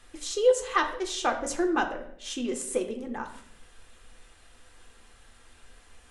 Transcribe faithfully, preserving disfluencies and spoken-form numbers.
If she is half as sharp as her mother, she is saving enough.